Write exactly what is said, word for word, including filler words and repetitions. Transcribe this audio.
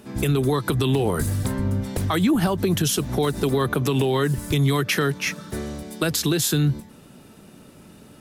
in the work of the Lord. Are you helping to support the work of the Lord in your church? Let's listen